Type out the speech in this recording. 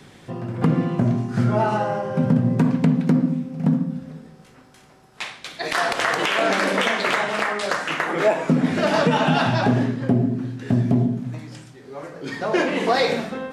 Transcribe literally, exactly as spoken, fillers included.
No, play.